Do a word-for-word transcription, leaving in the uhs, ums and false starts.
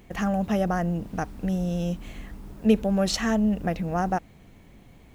ทางโรงพยาบาลแบบมีมีโปรโมชั่นหมายถึงว่าแบบ